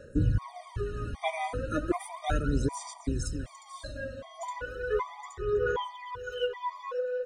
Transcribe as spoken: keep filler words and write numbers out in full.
para aprofundarmos esse conhecimento.